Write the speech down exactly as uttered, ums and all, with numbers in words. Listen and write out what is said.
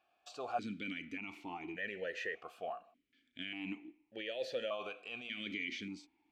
still hasn't been identified in any way, shape, or form. And we also know that in the allegations,